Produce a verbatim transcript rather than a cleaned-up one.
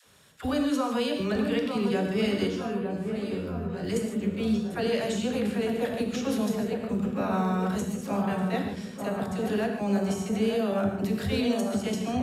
pourrait nous envahir malgré qu'il y avait déjà le conflit à l'est du pays. Il fallait agir, il fallait faire quelque chose, on savait qu'on ne peut pas rester sans rien faire. C'est à partir de là qu'on a décidé de créer une association